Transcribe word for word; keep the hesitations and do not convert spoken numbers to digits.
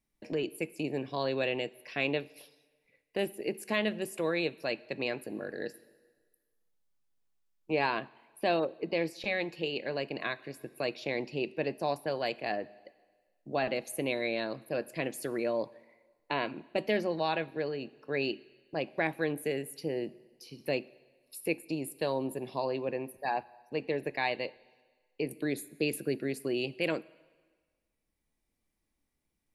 late sixties in Hollywood, and it's kind of this. It's kind of the story of like the Manson murders. Yeah. So there's Sharon Tate, or like an actress that's like Sharon Tate, but it's also like a what if scenario. So it's kind of surreal. Um, but there's a lot of really great like references to to like sixties films and Hollywood and stuff. Like there's a guy that is Bruce, basically Bruce Lee. They don't